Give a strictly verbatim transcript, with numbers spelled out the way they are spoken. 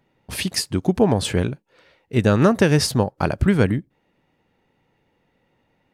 fixe de coupon mensuel et d'un intéressement à la plus-value